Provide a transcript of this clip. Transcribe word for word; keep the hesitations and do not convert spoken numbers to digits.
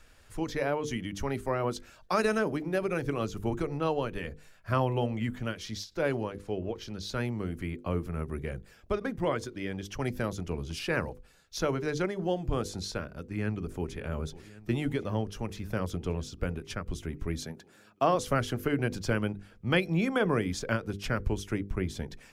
forty-eight hours, or you do twenty-four hours. I don't know. We've never done anything like this before. We've got no idea how long you can actually stay awake for watching the same movie over and over again. But the big prize at the end is twenty thousand dollars, a share of. So if there's only one person sat at the end of the forty-eight hours, then you get the whole twenty thousand dollars to spend at Chapel Street Precinct. Arts, fashion, food and entertainment. Make new memories at the Chapel Street Precinct.